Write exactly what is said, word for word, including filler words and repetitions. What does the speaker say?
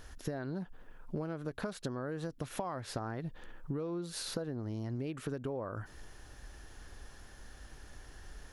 Then one of the customers at the far side rose suddenly and made for the door.